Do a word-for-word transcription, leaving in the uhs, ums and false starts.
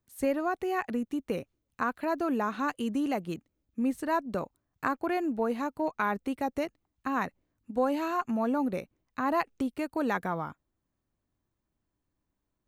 ᱥᱮᱨᱣᱟᱛᱮᱭᱟᱜ ᱨᱤᱛᱤᱛᱮ ᱟᱠᱷᱲᱟ ᱫᱚ ᱞᱟᱦᱟ ᱤᱫᱤᱭ ᱞᱟᱹᱜᱤᱫ ᱢᱤᱥᱨᱟᱛ ᱫᱚ ᱟᱠᱚᱨᱮᱱ ᱵᱚᱭᱦᱟ ᱠᱚ ᱟᱹᱨᱛᱤ ᱠᱟᱛᱮᱫ ᱟᱨ ᱵᱚᱭᱦᱟ ᱟᱜ ᱢᱚᱞᱚᱝ ᱨᱮ ᱟᱨᱟᱜ ᱴᱤᱠᱟᱹ ᱠᱚ ᱞᱟᱜᱟᱣᱼᱟ ᱾